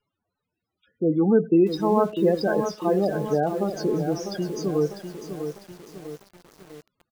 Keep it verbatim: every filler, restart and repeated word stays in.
Der junge Bildhauer kehrte als freier Entwerfer zur Industrie zurück.